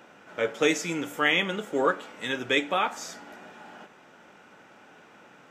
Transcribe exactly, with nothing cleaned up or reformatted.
by placing the frame and the fork into the bake box.